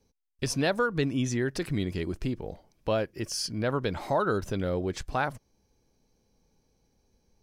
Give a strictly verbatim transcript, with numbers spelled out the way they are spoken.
It's never been easier to communicate with people, but it's never been harder to know which platform